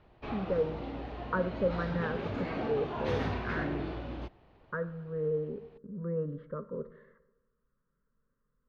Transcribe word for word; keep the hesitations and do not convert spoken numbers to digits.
two days, I would say my nerves were pretty awful, and I really, really struggled.